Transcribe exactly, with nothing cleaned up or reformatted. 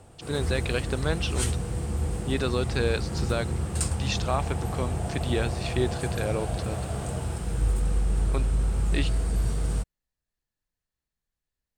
Ich bin ein sehr gerechter Mensch und jeder sollte sozusagen die Strafe bekommen, für die er sich Fehltritte erlaubt hat. Und ich